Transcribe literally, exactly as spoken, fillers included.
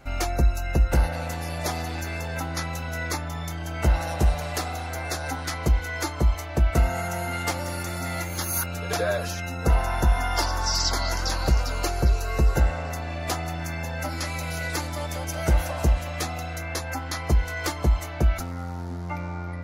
Dash.